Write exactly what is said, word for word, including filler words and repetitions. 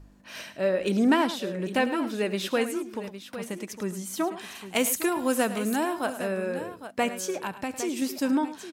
Euh, et l'image, le tableau que vous avez choisi pour, pour cette exposition, est-ce que Rosa Bonheur euh, pâtit, a pâti justement